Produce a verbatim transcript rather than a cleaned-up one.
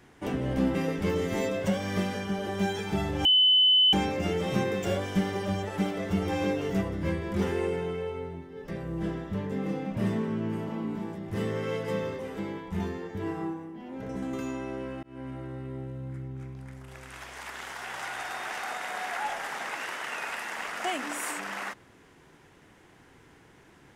Thanks.